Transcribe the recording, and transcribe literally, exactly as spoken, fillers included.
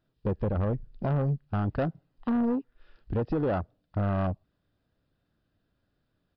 Peter, ahoj. Ahoj. Hánka. Ahoj. Priatelia, a